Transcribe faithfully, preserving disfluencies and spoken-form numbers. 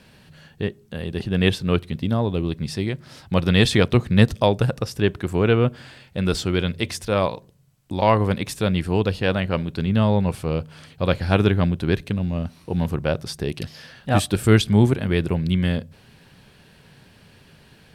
Hey, dat je de eerste nooit kunt inhalen, dat wil ik niet zeggen. Maar de eerste gaat toch net altijd dat streepje voor hebben. En dat is zo weer een extra laag of een extra niveau dat jij dan gaat moeten inhalen of uh, ja, dat je harder gaat moeten werken om, uh, om hem voorbij te steken. Ja. Dus de first mover, en wederom niet met